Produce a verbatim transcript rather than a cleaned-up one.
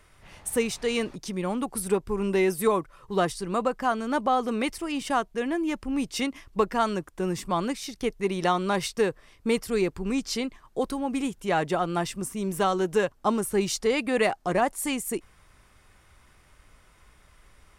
Sayıştay'ın iki bin on dokuz raporunda yazıyor. Ulaştırma Bakanlığı'na bağlı metro inşaatlarının yapımı için bakanlık danışmanlık şirketleriyle anlaştı. Metro yapımı için otomobil ihtiyacı anlaşması imzaladı. Ama Sayıştay'a göre araç sayısı